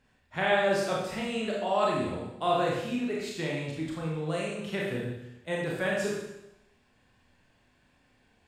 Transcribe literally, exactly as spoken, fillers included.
has obtained audio of a heated exchange between Lane Kiffin and defensive